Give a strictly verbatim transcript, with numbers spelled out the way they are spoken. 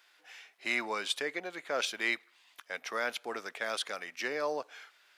He was taken into custody and transported to the Cass County Jail